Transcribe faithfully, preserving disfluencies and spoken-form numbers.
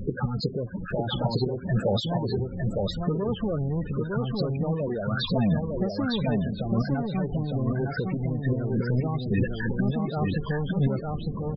the concept of false positive and false positive and false negative. For those who are new to the concept, no way I'll explain it. Let's say you're hiking. Let's say you're hiking and you're tripping into the curiosity. You see obstacles, you see obstacles.